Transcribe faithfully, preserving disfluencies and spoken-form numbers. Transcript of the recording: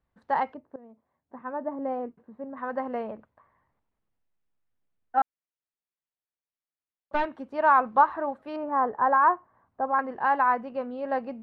شفتها اكيد في في حمادة هلال، في فيلم حمادة هلال. مطاعم كتيرة على البحر وفيها القلعة. طبعا القلعة دي جميلة جدا.